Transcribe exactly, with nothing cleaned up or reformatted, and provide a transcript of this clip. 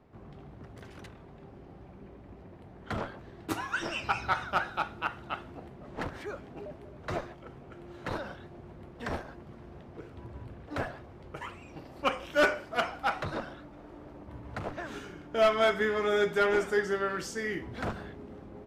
That might be one of the dumbest things I've ever seen.